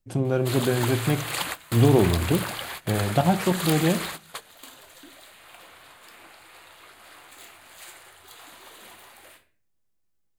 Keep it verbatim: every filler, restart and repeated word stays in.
anlatımlarımıza benzetmek zor olurdu. Ee, daha çok böyle